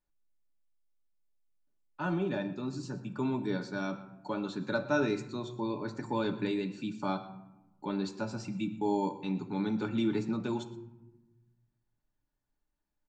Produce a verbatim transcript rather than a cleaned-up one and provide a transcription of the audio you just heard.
Ah, mira, entonces a ti como que, o sea, cuando se trata de estos juegos, este juego de Play del FIFA, cuando estás así tipo en tus momentos libres, ¿no te gusta?